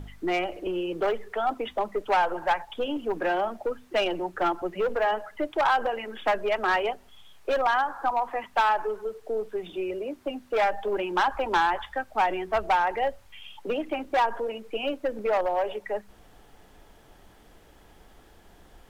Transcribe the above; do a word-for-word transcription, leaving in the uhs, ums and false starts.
né? E dois campos estão situados aqui em Rio Branco, sendo o campus Rio Branco situado ali no Xavier Maia, e lá são ofertados os cursos de licenciatura em matemática, quarenta vagas, licenciatura em ciências biológicas,